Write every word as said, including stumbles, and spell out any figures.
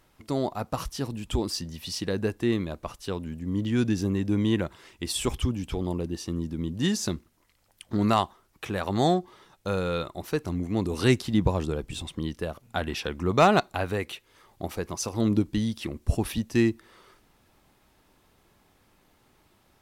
À partir du tournant, c'est difficile à dater, mais à partir du, du milieu des années deux mille et surtout du tournant de la décennie deux mille dix, on a clairement euh, en fait un mouvement de rééquilibrage de la puissance militaire à l'échelle globale, avec en fait un certain nombre de pays qui ont profité